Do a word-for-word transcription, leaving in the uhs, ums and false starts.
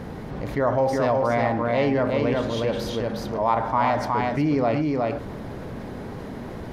if you're a wholesale, you're a wholesale brand, brand, A, you have, A, relationships, you have relationships with, with a lot of clients, clients but B, like, B, like